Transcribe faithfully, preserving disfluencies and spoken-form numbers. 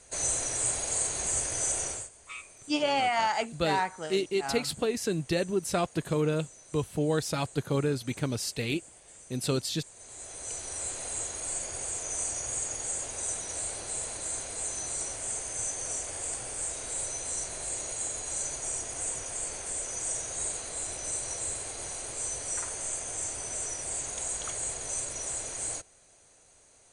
Yeah, exactly. But it, it yeah. takes place in Deadwood, South Dakota, before South Dakota has become a state. And so it's just...